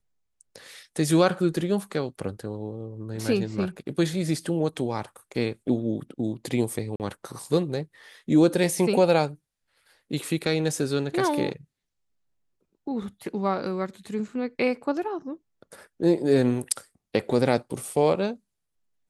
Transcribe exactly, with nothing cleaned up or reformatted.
Tens o Arco do Triunfo, que é o, pronto, é o- uma Sim, imagem de sim. marca. E depois existe um outro arco, que é o, o Triunfo é um arco redondo, né? E o outro é assim Sim. quadrado. E que fica aí nessa zona que acho que é. Não, o, o, Ar- o Arco do Triunfo não é é quadrado. É, é- é quadrado por fora